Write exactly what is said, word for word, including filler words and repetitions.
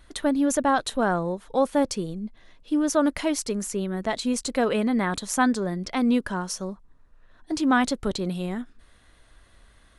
When he was about twelve or thirteen, he was on a coasting steamer that used to go in and out of Sunderland and Newcastle, and he might have put in here.